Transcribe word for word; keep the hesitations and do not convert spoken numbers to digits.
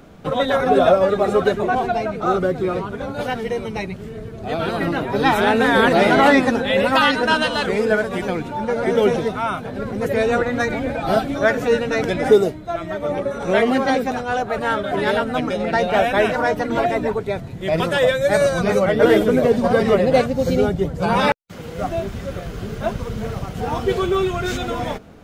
government